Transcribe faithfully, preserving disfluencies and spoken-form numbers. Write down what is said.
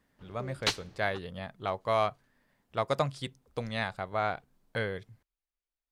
หรือว่าไม่เคยสนใจอย่างเงี้ยเราก็เราก็ต้องคิดตรงเนี้ยครับว่าเออ